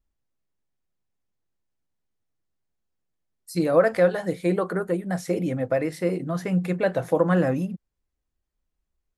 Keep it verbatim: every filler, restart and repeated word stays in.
Sí, ahora que hablas de Halo, creo que hay una serie, me parece, no sé en qué plataforma la vi.